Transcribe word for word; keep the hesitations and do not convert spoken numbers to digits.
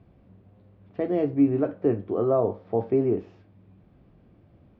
China has been reluctant to allow for failures